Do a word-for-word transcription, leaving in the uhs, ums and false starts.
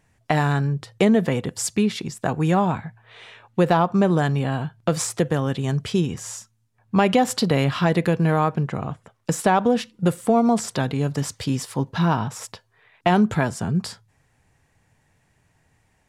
and innovative species that we are, without millennia of stability and peace. My guest today, Heide Gudner Abendroth, established the formal study of this peaceful past and present